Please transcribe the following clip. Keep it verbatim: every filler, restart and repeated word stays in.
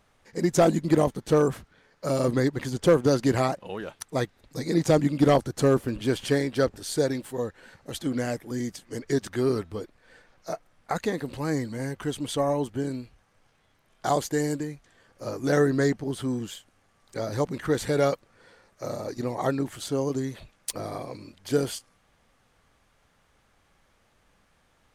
Anytime you can get off the turf, uh, maybe, because the turf does get hot. Oh, yeah. Like, like anytime you can get off the turf and just change up the setting for our student athletes, and it's good. But I, I can't complain, man. Chris Massaro's been outstanding. Uh, Larry Maples, who's uh, helping Chris head up, uh, you know, our new facility, um, just